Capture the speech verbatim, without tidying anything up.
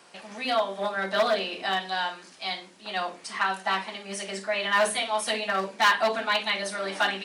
real vulnerability, and um, and you know, to have that kind of music is great. And I was saying also, you know, that open mic night is really funny